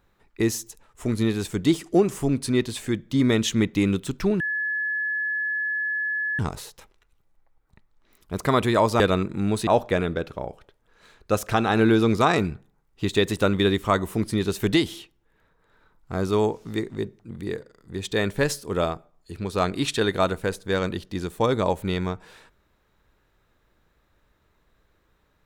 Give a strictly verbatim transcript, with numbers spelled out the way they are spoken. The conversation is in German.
ist, funktioniert es für dich und funktioniert es für die Menschen, mit denen du zu tun hast. Jetzt kann man natürlich auch sagen, ja, dann muss ich auch gerne im Bett raucht. Das kann eine Lösung sein. Hier stellt sich dann wieder die Frage, funktioniert das für dich? Also wir, wir, wir, wir stellen fest, oder ich muss sagen, ich stelle gerade fest, während ich diese Folge aufnehme,